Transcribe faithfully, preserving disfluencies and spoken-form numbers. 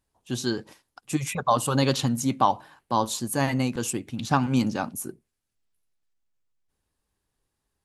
就是去确保说那个成绩保保持在那个水平上面这样子。